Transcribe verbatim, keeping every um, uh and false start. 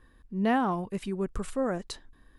Now, if you would prefer it,